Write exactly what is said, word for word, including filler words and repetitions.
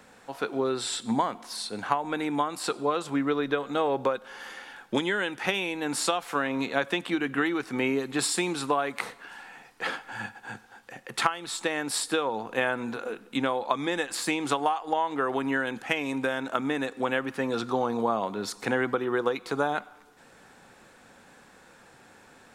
If it was months, and how many months it was, we really don't know. But when you're in pain and suffering, I think you'd agree with me, it just seems like time stands still. And, uh, you know, a minute seems a lot longer when you're in pain than a minute when everything is going well. Does, can everybody relate to that?